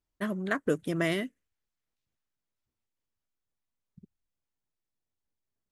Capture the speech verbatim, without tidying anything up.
Nó không lắp được nha má.